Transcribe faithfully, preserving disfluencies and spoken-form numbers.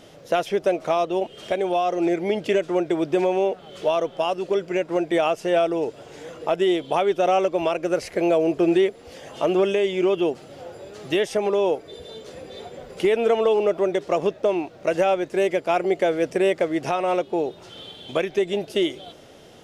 శాశ్వతం కాదు. కానీ వారు నిర్మించినటువంటి ఉద్యమము, వారు పాదుకొల్పినటువంటి ఆశయాలు అది భావితరాలకు మార్గదర్శకంగా ఉంటుంది. అందువల్లే ఈరోజు దేశంలో కేంద్రంలో ఉన్నటువంటి ప్రభుత్వం ప్రజా వ్యతిరేక కార్మిక వ్యతిరేక విధానాలకు బరి తెగించి